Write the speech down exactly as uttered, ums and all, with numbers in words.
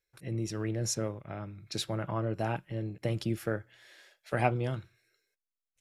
in these arenas. So um, just want to honor that and thank you for for having me on.